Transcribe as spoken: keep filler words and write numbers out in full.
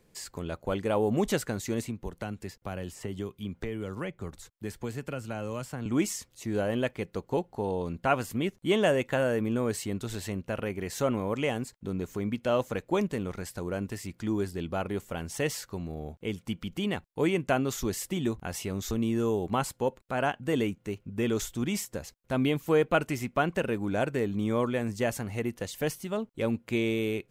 con la cual grabó muchas canciones importantes para el sello Imperial Records. Después se trasladó a San Luis, ciudad en la que tocó con Tab Smith, y en la década de mil novecientos sesenta regresó a Nueva Orleans, donde fue invitado frecuente en los restaurantes y clubes del barrio francés como el Tipitina, orientando su estilo hacia un sonido más pop para deleite de los turistas. También fue participante regular del New Orleans Jazz and Heritage Festival, y aunque